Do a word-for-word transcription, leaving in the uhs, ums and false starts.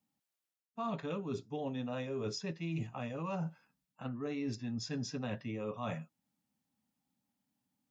Parker was born in Iowa City, Iowa, and raised in Cincinnati, Ohio.